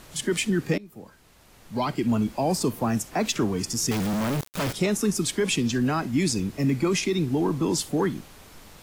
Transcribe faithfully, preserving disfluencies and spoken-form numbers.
subscription you're paying for. Rocket Money also finds extra ways to save you money by canceling subscriptions you're not using and negotiating lower bills for you.